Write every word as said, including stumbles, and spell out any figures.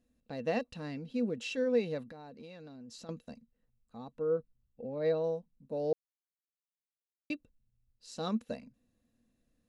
By that time, he would surely have got in on something. Copper, oil, gold, something.